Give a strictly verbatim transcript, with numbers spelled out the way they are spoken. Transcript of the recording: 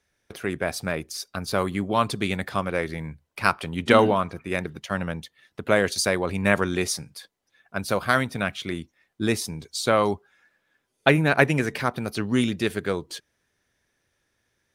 three best mates. And so you want to be an accommodating captain. You don't mm. want at the end of the tournament the players to say, well, he never listened. And so Harrington actually listened. So I think that I think as a captain, that's a really difficult